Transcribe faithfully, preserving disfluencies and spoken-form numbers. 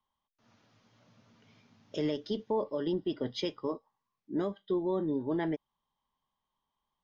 El equipo olímpico checo no obtuvo ninguna medalla.